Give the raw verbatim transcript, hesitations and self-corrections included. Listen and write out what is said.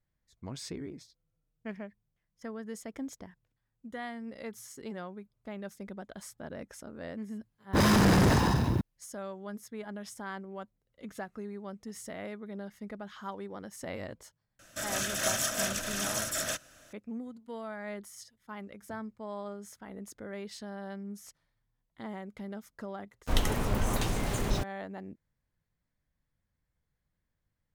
It's more serious. Mm-hmm. So what's the second step? Then it's, you know, we kind of think about the aesthetics of it. Mm-hmm. Um, so once we understand what exactly we want to say, we're going to think about how we want to say it. And with that, you know, create mood boards, find examples, find inspirations, and kind of collect everywhere, and then